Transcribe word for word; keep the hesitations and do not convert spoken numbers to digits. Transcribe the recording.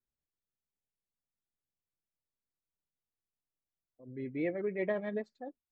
और बीबीए में भी डेटा एनालिस्ट है।